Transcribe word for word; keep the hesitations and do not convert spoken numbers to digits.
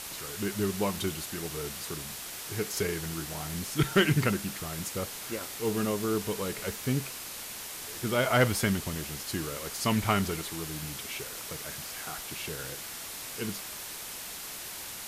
right? They, they would love to just be able to sort of hit save and rewind and kind of keep trying stuff yeah. over and over. But like, I think, because I, I have the same inclinations too, right? Like sometimes I just really need to share it. Like I just have to share it. And it's,